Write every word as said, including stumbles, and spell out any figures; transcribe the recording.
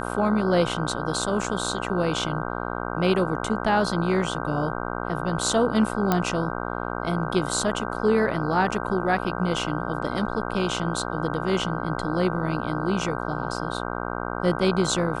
formulations of the social situation made over two thousand years ago have been so influential and give such a clear and logical recognition of the implications of the division into laboring and leisure classes that they deserve